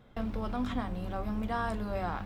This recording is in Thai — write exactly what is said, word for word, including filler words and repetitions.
เตรียมตัวตั้งขนาดนี้แล้วยังไม่ได้เลยอ่ะ